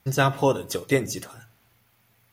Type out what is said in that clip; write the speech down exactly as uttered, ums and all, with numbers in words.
新加坡的酒店集团。